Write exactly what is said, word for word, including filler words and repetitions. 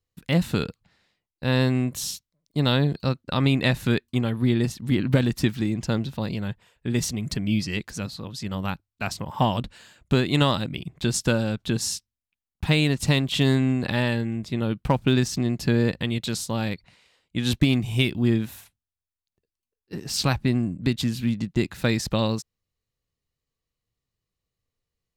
effort. And, you know, uh, I mean effort, you know, realis- re- relatively in terms of like, you know, listening to music, because that's obviously not that, that's not hard. But you know what I mean? Just, uh, just paying attention and, you know, proper listening to it. And you're just like, you're just being hit with slapping bitches with your dick face bars.